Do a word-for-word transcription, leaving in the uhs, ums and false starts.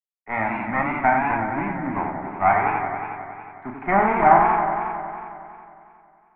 and many times unreasonable desire to carry out